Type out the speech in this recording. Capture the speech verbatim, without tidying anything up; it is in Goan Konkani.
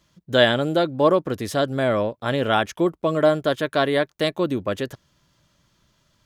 दयानंदाक बरो प्रतिसाद मेळ्ळो आनी राजकोट पंगडान ताच्या कार्याक तेंको दिवपाचें थारायलें.